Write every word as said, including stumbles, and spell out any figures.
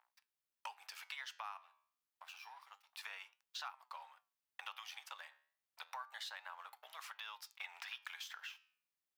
Ook niet de verkeerspaden, maar ze zorgen dat die twee samenkomen. En dat doen ze niet alleen. De partners zijn namelijk onderverdeeld in drie clusters.